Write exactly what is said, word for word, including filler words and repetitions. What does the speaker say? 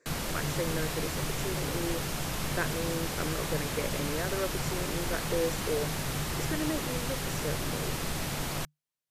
by saying no to this opportunity, that means I'm not going to get any other opportunities like this, or it's going to make me look a certain way.